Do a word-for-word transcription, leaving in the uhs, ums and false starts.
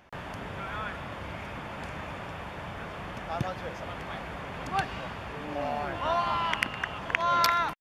打翻出嚟十蚊塊。喂！哇！